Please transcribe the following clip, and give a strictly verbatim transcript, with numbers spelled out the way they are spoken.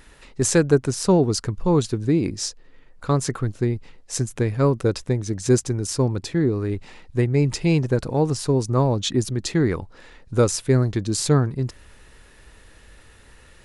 It said that the soul was composed of these. Consequently, since they held that things exist in the soul materially, they maintained that all the soul's knowledge is material, thus failing to discern into